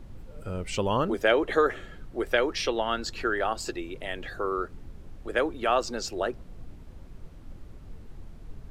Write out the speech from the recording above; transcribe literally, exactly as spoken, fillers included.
Uh, Shallan? Without her, without Shallan's curiosity and her, without Yasna's like,